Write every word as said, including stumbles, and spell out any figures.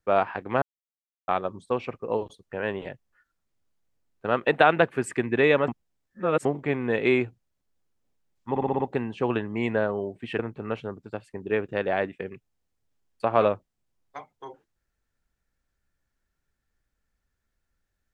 فحجمها على مستوى الشرق الاوسط كمان يعني. تمام. انت عندك في اسكندريه مثلا بس ممكن ايه، ممكن ممكن شغل المينا، وفي شركات انترناشونال بتفتح في اسكندريه بتهيألي عادي، فاهمني؟ صح ولا لا؟